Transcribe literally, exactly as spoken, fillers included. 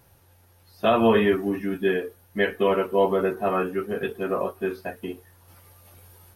سوای وجود مقدار قابل توجه اطلاعات صحیح